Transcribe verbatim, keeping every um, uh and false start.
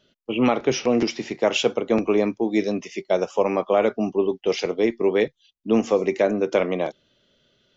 Les marques solen justificar-se perquè un client pugui identificar de forma clara que un producte o servei prové d'un fabricant determinat.